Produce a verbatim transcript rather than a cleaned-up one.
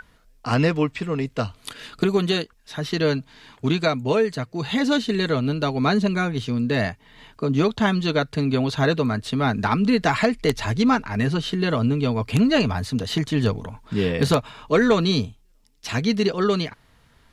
안 해볼 필요는 있다. 그리고 이제 사실은 우리가 뭘 자꾸 해서 신뢰를 얻는다고만 생각하기 쉬운데 그 뉴욕타임즈 같은 경우 사례도 많지만 남들이 다 할 때 자기만 안 해서 신뢰를 얻는 경우가 굉장히 많습니다. 실질적으로. 예. 그래서 언론이 자기들이 언론이